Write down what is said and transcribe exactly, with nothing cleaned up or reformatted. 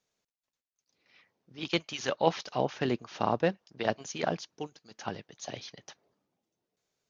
Wegen dieser oft auffälligen Farbe werden sie als Buntmetalle bezeichnet.